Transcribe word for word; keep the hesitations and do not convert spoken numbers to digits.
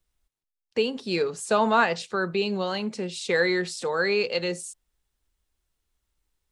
Thank you so much for being willing to share your story. It is